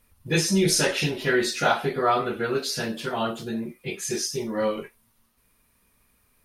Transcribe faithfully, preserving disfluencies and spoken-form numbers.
This new section carries traffic around the village centre onto the existing road.